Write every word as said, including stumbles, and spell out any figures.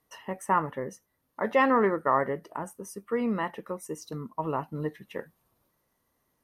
hexameters are generally regarded as the supreme metrical system of Latin literature.